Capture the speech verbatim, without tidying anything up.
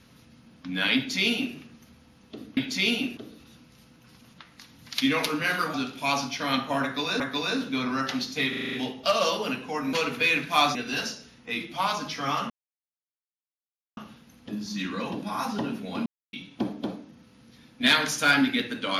nineteen. nineteen. If you don't remember what the positron particle is, particle is, go to reference table O, and according to the beta positive of this, a positron is zero, positive one. Now it's time to get the dot